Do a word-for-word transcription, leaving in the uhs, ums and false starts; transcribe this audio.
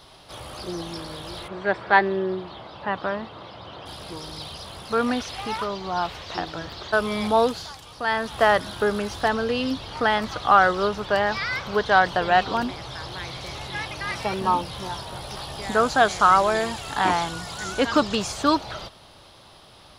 Mm, the sun pepper. Mm. Burmese people love pepper. The most plants that Burmese family plants are rosetta, which are the red one. Those are sour, and it could be soup.